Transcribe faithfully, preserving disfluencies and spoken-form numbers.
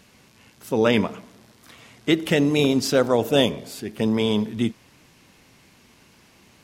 Thelema. It can mean several things. It can mean de-